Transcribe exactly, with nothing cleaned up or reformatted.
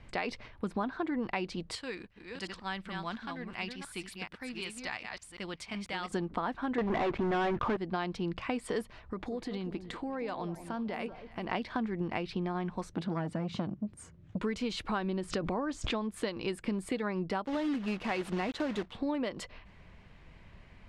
date was one hundred eighty-two, a decline from one hundred eighty-six the previous day. There were ten thousand five hundred eighty-nine COVID nineteen cases reported in Victoria on Sunday and eight hundred eighty-nine hospitalisations. British Prime Minister Boris Johnson is considering doubling the U K's NATO deployment